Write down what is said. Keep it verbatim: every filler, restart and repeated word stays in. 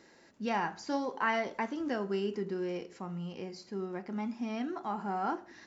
ya so I I think the way to do it for me is to recommend him or her